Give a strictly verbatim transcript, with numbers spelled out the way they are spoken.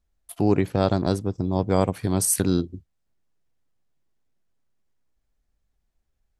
اسطوري فعلا، اثبت ان هو بيعرف يمثل.